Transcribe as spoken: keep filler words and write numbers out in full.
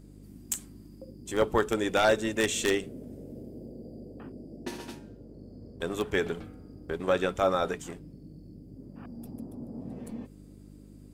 Tive a oportunidade e deixei. Menos o Pedro. O Pedro não vai adiantar nada aqui.